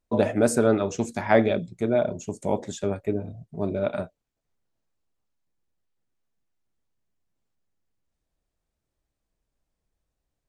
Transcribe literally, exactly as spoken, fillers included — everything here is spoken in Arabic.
واضح مثلا، او شفت حاجة قبل كده، او شفت عطل شبه كده ولا لا؟